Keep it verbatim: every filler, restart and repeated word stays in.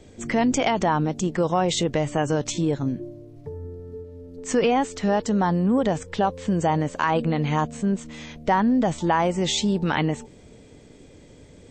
könnte er damit die Geräusche besser sortieren. Zuerst hörte man nur das Klopfen seines eigenen Herzens, dann das leise Schieben eines